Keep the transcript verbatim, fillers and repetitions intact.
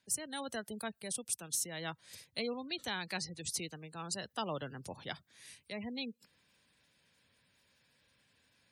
siellä neuvoteltiin kaikkea substanssia ja ei ollut mitään käsitystä siitä, mikä on se taloudellinen pohja. Ja eihän niin